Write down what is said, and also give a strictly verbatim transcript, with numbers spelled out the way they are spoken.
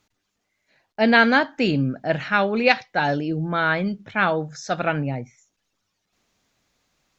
Yn anad dim yr hawl i adael i'w maen prawf sofraniaeth.